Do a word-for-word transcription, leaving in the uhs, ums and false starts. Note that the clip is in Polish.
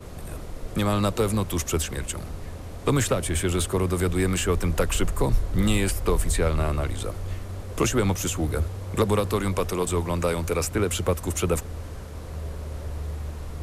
Niemal na pewno tuż przed śmiercią. Domyślacie się, że skoro dowiadujemy się o tym tak szybko, nie jest to oficjalna analiza. Prosiłem o przysługę. W laboratorium patolodzy oglądają teraz tyle przypadków przedawki.